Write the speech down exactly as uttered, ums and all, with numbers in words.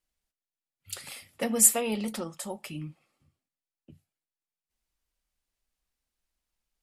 There was very little talking.